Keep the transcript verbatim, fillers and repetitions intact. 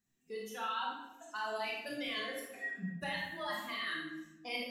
Good job. I like the manners. Bethlehem. And